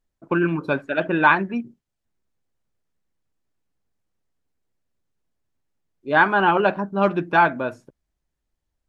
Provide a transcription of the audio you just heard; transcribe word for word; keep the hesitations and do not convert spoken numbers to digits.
كل المسلسلات اللي عندي. يا عم انا هقول لك هات الهارد بتاعك بس.